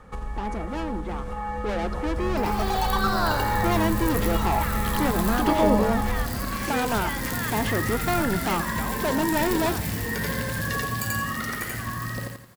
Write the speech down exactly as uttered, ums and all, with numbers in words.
大家让一让，我要拖地了。拖完地之后，坐在妈妈身边，妈妈把手机放一放，我们聊一聊